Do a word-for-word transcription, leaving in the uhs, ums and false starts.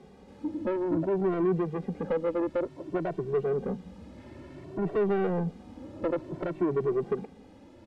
Głównie ludzie, dzieci przychodzą, to zobaczyć zwierzęta. Myślę, że po prostu straciłyby tego cyrku.